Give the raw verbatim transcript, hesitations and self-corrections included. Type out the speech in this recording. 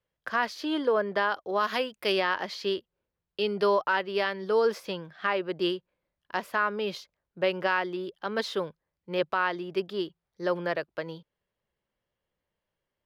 ꯈꯥꯁꯤ ꯂꯣꯟꯗ ꯋꯥꯍꯩ ꯀꯌꯥ ꯑꯁꯤ ꯏꯟꯗꯣ ꯑꯥꯔꯤꯌꯥꯟ ꯂꯣꯜꯁꯤꯡ ꯍꯥꯏꯕꯗꯤ ꯑꯁꯥꯃꯤꯖ, ꯕꯦꯡꯒꯥꯂꯤ ꯑꯃꯁꯨꯡ ꯅꯦꯄꯥꯂꯤꯗꯒꯤ ꯂꯧꯅꯔꯛꯄꯅꯤ꯫